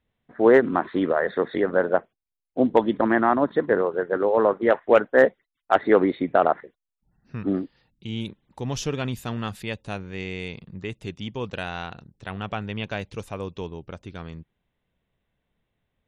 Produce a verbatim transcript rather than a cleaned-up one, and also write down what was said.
fue masiva, eso sí es verdad. Un poquito menos anoche, pero desde luego los días fuertes ha sido visita a la fe. Hmm. Mm. ¿Y cómo se organizan unas fiestas de, de este tipo tras, tras una pandemia que ha destrozado todo prácticamente?